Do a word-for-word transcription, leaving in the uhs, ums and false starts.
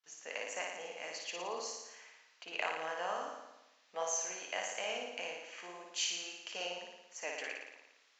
It's the exact name as Jules de Almada, Masri S A, and Fu Chi King Cedric.